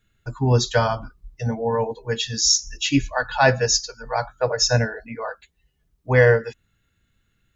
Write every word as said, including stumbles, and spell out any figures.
the coolest job in the world, which is the chief archivist of the Rockefeller Center in New York, where the